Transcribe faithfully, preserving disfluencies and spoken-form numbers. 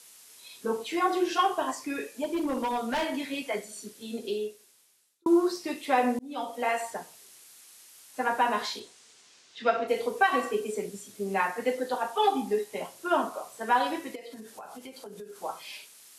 Donc tu es indulgente parce qu'il y a des moments, malgré ta discipline et tout ce que tu as mis en place, ça ne va pas marcher. Tu ne vas peut-être pas respecter cette discipline-là, peut-être que tu n'auras pas envie de le faire, peu importe. Ça va arriver peut-être une fois, peut-être deux fois.